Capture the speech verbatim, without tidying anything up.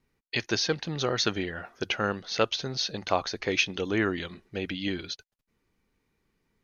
If the symptoms are severe, the term substance intoxication delirium may be used.